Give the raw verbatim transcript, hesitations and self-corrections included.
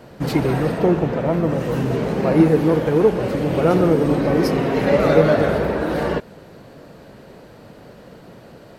Chile, no estoy comparándome con un país del norte de Europa, estoy comparándome con un país de Latinoamérica.